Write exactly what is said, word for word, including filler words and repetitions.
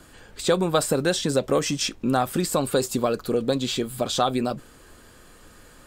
Chciałbym Was serdecznie zaprosić na Freestone Festival, który odbędzie się w Warszawie na